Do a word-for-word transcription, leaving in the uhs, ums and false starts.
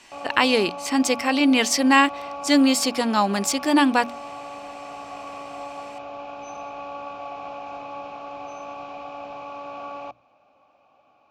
आयै, सानसेखालि नेर्सोना जोंनि सिगाङाव मोनसे गोनां बाथ्रा